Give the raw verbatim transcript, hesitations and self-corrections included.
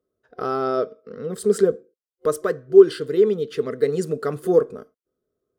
А, ну, в смысле, поспать больше времени, чем организму комфортно.